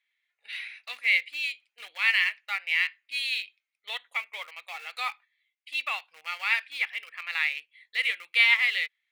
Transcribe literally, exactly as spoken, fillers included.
โอเคพี่หนูว่านะตอนเนี้ยพี่ลดความโกรธลงมาก่อนแล้วก็พี่บอกหนูมาว่าพี่อยากให้หนูทำอะไรแล้วเดี๋ยวหนูแก้ให้เลย